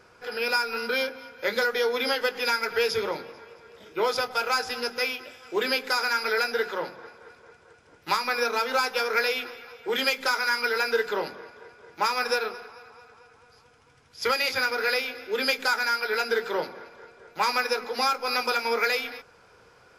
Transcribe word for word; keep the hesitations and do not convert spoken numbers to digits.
மேலால் நின்று எங்களுடைய உரிமை பற்றி நாங்கள் பேசுகிறோம். ஜோசப் பர்ராசிங்கத்தை உரிமைக்காக நாங்கள் இழந்திருக்கிறோம். மாமனிதர் ரவிராஜ் அவர்களை உரிமைக்காக நாங்கள் இழந்திருக்கிறோம். மாமனிதர் சிவனேசன் அவர்களை உரிமைக்காக நாங்கள் இழந்திருக்கிறோம். மாமனிதர் குமார் பொன்னம்பலம் அவர்களை